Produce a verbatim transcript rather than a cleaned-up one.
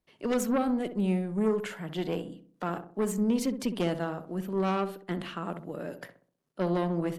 It was one that knew real tragedy, but was knitted together with love and hard work, along with